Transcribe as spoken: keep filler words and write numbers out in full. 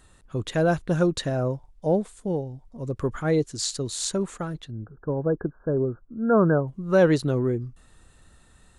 Hotel after hotel, all four of the proprietors still so frightened that all they could say was, "No, no, there is no room."